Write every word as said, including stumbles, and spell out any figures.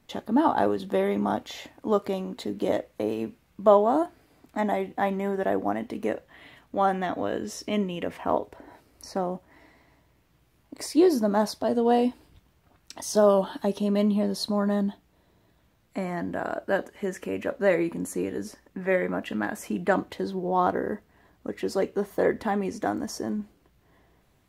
check them out. I was very much looking to get a boa, and I, I knew that I wanted to get one that was in need of help. So, excuse the mess, by the way. So, I came in here this morning, and uh, that his cage up there, you can see it is very much a mess. He dumped his water, which is like the third time he's done this in